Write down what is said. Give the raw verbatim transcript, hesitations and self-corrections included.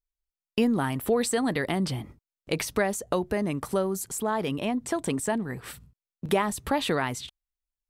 Inline four-cylinder engine. Express open and close sliding and tilting sunroof. Gas pressurized.